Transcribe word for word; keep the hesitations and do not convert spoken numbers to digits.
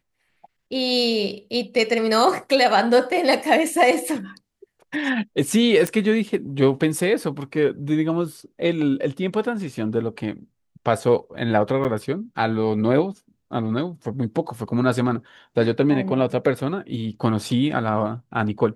y, y te terminó clavándote en la cabeza eso. Eh, Sí, es que yo dije, yo pensé eso, porque di- digamos, el, el tiempo de transición de lo que pasó en la otra relación a lo nuevo, a lo nuevo, fue muy poco, fue como una semana. O sea, yo terminé Ay, con la no. otra persona y conocí a la a Nicole.